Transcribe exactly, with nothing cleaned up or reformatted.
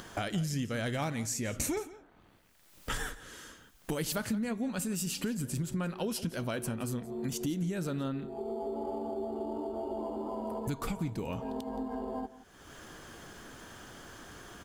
Ja, easy, war ja gar nichts hier. Pff. Boah, ich wackel mehr rum, als dass ich still sitze. Ich muss meinen Ausschnitt erweitern. Also nicht den hier, sondern The Corridor.